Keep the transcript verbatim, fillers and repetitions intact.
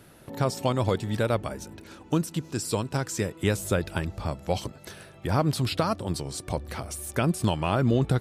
Podcast-Freunde heute wieder dabei sind. Uns gibt es sonntags ja erst seit ein paar Wochen. Wir haben zum Start unseres Podcasts ganz normal Montag